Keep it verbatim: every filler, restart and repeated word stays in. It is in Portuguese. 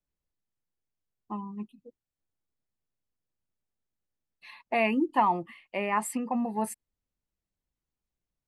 Ah, que- É, então, é, assim como você.